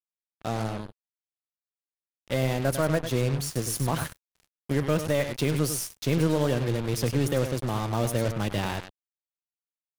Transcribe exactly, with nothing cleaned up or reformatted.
Um, and that's where I met James. His mom. We were both there. James was James was a little younger than me, so he was there with his mom. I was there with my dad.